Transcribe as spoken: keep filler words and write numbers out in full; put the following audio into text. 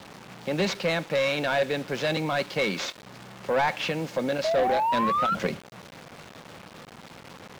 In this campaign, I have been presenting my case for action for Minnesota and the country.